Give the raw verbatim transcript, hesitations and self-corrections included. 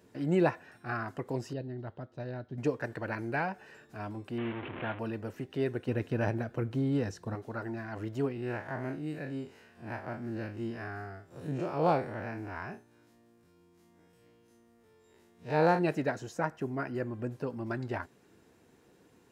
Inilah uh, perkongsian yang dapat saya tunjukkan kepada anda. Uh, mungkin kita boleh berfikir, berkira-kira hendak pergi, ya, sekurang-kurangnya video ini uh, menjadi, uh, menjadi uh, untuk awal kepada anda. Jalannya tidak susah, cuma ia membentuk memanjang.